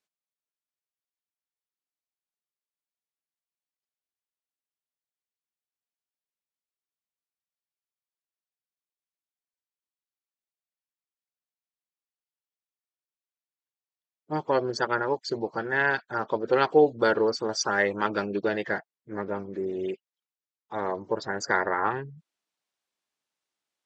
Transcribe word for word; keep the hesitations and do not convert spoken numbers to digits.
Oh, kalau misalkan aku kesibukannya, eh, kebetulan aku baru selesai magang juga nih Kak, magang di em, perusahaan sekarang.